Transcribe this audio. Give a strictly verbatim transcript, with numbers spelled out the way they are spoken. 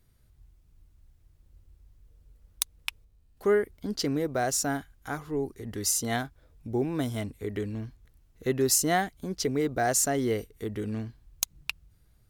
Kor nkyɛmu ebiasa ahorow aduosia bɔ mu ma hɛn aduonu. Aduosia nkyɛmu ebiasa yɛ aduonu.